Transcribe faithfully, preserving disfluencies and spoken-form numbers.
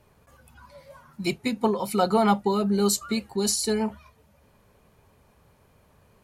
The people of Laguna Pueblo speak Western